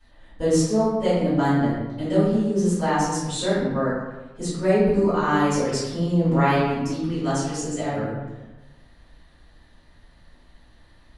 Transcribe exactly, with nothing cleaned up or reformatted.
but is still thick and abundant, and though he uses glasses for certain work, his gray-blue eyes are as keen and bright and deeply lustrous as ever.